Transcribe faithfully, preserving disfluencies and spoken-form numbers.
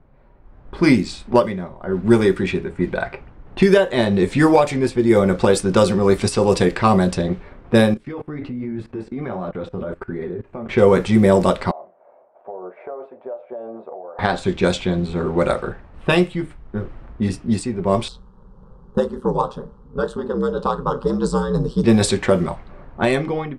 please let me know. I really appreciate the feedback. To that end, if you're watching this video in a place that doesn't really facilitate commenting, then feel free to use this email address that I've created, funkshow at gmail dot com, for show suggestions or hat suggestions or whatever. Thank you. You, you see the bumps? Thank you for watching. Next week I'm going to talk about game design and the hedonistic treadmill. I am going to